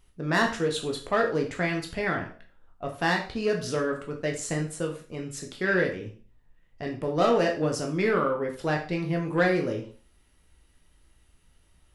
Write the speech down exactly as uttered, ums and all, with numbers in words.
The mattress was partly transparent, a fact he observed with a sense of insecurity, and below it was a mirror reflecting him grayly.